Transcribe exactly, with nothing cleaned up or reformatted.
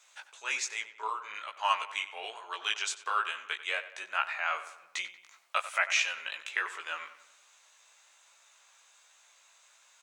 placed a burden upon the people, a religious burden, but yet did not have deep affection and care for them.